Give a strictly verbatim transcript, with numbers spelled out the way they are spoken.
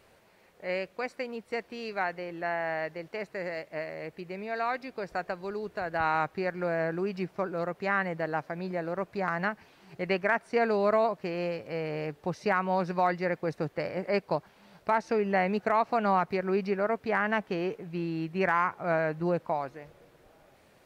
Eh, questa iniziativa del, del test eh, epidemiologico è stata voluta da Pierluigi Loropiana e dalla famiglia Loropiana, ed è grazie a loro che eh, possiamo svolgere questo test. Ecco, passo il microfono a Pierluigi Loropiana che vi dirà eh, due cose.